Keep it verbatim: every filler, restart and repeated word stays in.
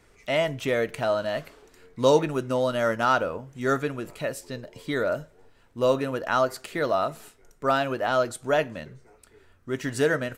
and Jared Kalanick. Logan with Nolan Arenado. Yervin with Keston Hiura. Logan with Alex Kirilloff. Brian with Alex Bregman. Richard Zitterman